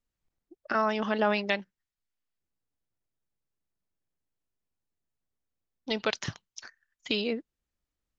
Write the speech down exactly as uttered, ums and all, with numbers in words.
Ay, ojalá vengan, no importa. Sí,